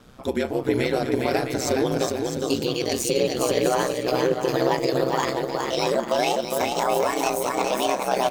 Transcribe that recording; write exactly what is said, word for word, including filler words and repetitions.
Copiapó primero, primero, segundo, segundo. ¿Y quién queda el cielo? El último lugar del grupo A. El grupo B, Santiago Wanderers, la primera